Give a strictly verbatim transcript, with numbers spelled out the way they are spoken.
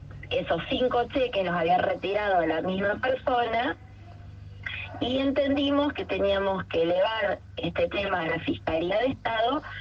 esos cinco cheques los había retirado la misma persona, y entendimos que teníamos que elevar este tema a la Fiscalía de Estado